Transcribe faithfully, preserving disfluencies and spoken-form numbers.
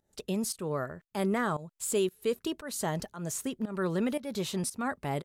in-store. And now, save fifty percent on the Sleep Number limited edition smart bed,